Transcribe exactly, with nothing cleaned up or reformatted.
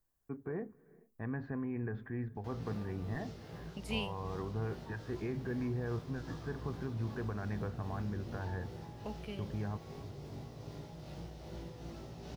पे MSME industries बहुत बन रही हैं। जी। और उधर जैसे एक गली है उसमें सिर्फ और सिर्फ जूते बनाने का सामान मिलता है, ओके। क्योंकि यहाँ